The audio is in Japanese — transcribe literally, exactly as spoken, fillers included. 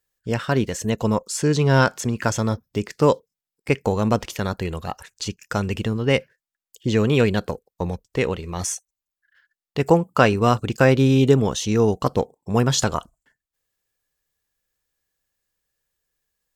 やはりですね、この数字が積み重なっていくと、結構頑張ってきたなというのが実感できるので、非常に良いなと思っております。で、今回は振り返りでもしようかと思いましたが、